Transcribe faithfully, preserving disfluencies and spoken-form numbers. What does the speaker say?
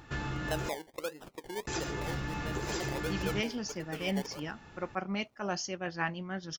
Divideix la seva herència, però permet que les seves ànimes es